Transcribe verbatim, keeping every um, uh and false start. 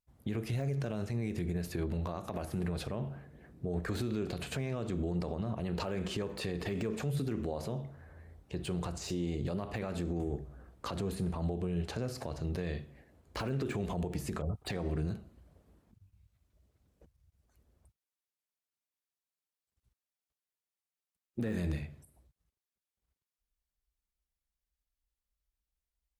이렇게 해야겠다라는 생각이 들긴 했어요. 뭔가 아까 말씀드린 것처럼 뭐 교수들 다 초청해가지고 모은다거나 아니면 다른 기업체, 대기업 총수들 모아서 이렇게 좀 같이 연합해가지고 가져올 수 있는 방법을 찾았을 것 같은데 다른 또 좋은 방법이 있을까요? 제가 모르는? 네네네.